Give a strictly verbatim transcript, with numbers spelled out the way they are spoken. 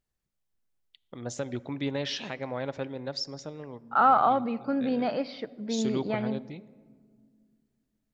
مثلا بيكون بيناقش حاجة معينة في علم النفس مثلا اه اه بيكون بيناقش بي والسلوك والحاجات يعني دي.